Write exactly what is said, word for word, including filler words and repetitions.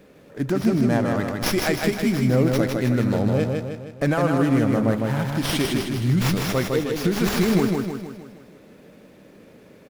It doesn't, it doesn't matter. matter. Like, see, I take these notes like in the moment, and now I'm reading them. I'm like, half this shit is useless. Like, like there's a scene where